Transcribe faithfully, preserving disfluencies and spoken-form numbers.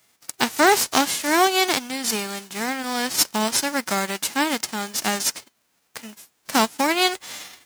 At first, Australian and New Zealand journalists also regarded Chinatowns as con- Californian